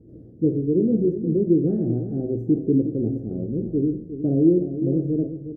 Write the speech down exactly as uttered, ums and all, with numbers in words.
Lo que queremos es no llegar a, a decir que hemos colapsado, ¿no? Entonces, para ello vamos a hacer